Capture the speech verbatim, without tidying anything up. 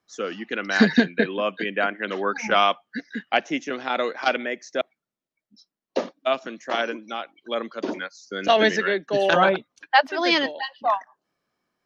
So you can imagine they love being down here in the workshop. I teach them how to how to make stuff and try to not let them cut the nest. It's always me, a right? good goal, right? That's really an essential.